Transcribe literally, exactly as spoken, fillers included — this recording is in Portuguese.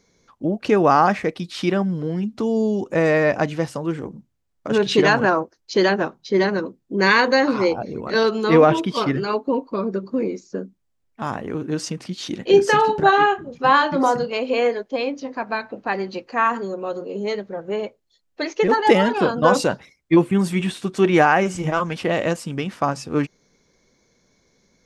O que eu acho é que tira muito é, a diversão do jogo. Acho Não que tira tira muito. não, tira não, tira não. Nada a ver. Ah, eu acho. Eu não Eu acho que concordo, tira. não concordo com isso. Ah, eu, eu sinto que tira. Eu sinto que Então pra mim vá, vá no tem que modo ser. guerreiro, tente acabar com o palha de carne no modo guerreiro pra ver. Por isso que Eu tá tento. demorando. Nossa, eu vi uns vídeos tutoriais e realmente é, é assim, bem fácil. Eu